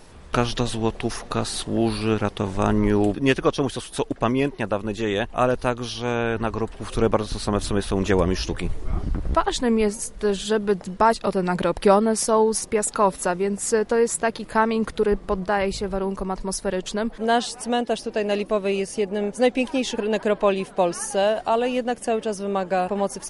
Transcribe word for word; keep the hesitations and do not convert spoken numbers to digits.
Każda złotówka służy ratowaniu nie tylko czemuś, co, co upamiętnia dawne dzieje, ale także nagrobków, które bardzo same w sobie są dziełami sztuki. Ważnym jest, żeby dbać o te nagrobki. One są z piaskowca, więc to jest taki kamień, który poddaje się warunkom atmosferycznym. Nasz cmentarz tutaj na Lipowej jest jednym z najpiękniejszych nekropolii w Polsce, ale jednak cały czas wymaga pomocy